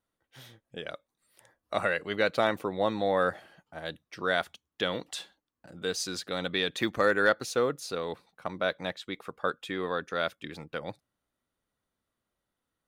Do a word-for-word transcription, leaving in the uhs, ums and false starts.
Yeah. All right, we've got time for one more uh, draft don't. This is going to be a two-parter episode, so come back next week for part two of our draft do's and don'ts.